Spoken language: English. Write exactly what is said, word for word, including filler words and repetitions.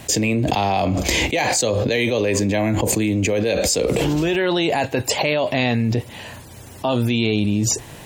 listening. Um, yeah, so there you go, ladies and gentlemen. Hopefully you enjoyed the episode. Literally at the tail end of the eighties.